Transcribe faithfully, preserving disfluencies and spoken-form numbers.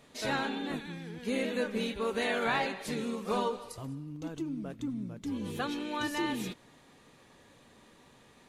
Give the people their right to vote. Someone has